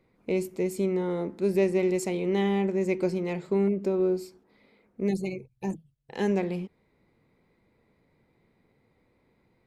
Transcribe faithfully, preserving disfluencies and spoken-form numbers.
este, sino pues desde el desayunar, desde cocinar juntos, no sé, á- ándale.